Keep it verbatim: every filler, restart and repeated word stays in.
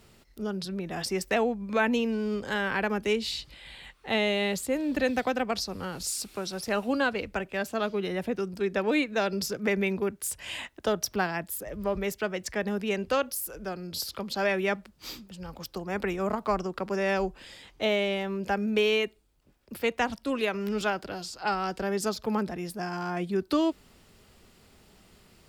Doncs mira, si esteu venint eh, ara mateix eh, cent trenta-quatre persones, doncs si alguna ve perquè la Sala Cullell ha fet un tuit avui, doncs benvinguts tots plegats. Bon vespre, veig que aneu dient tots, doncs com sabeu, ja és un costum, eh, però jo us recordo que podeu eh, també fer tertúlia amb nosaltres a través dels comentaris de YouTube.